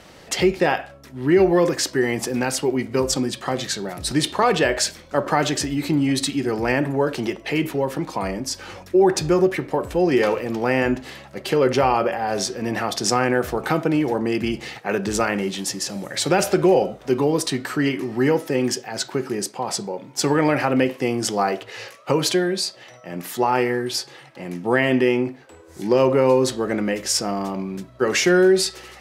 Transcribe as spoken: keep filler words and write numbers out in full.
take that real world experience, and that's what we've built some of these projects around. So these projects are projects that you can use to either land work and get paid for from clients, or to build up your portfolio and land a killer job as an in-house designer for a company, or maybe at a design agency somewhere. So that's the goal. The goal is to create real things as quickly as possible. So we're gonna learn how to make things like posters and flyers and branding, logos. We're gonna make some brochures,